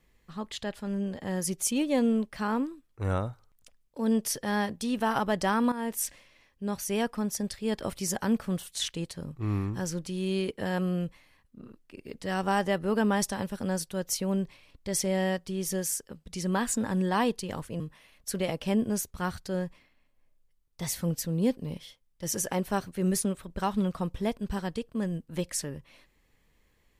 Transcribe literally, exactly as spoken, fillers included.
Hauptstadt von äh, Sizilien kam. Ja. Und äh, die war aber damals noch sehr konzentriert auf diese Ankunftsstädte. Mhm. Also die, ähm, da war der Bürgermeister einfach in der Situation, dass er dieses, diese Massen an Leid, die auf ihn zu der Erkenntnis brachte, das funktioniert nicht. Das ist einfach, wir müssen, wir brauchen einen kompletten Paradigmenwechsel.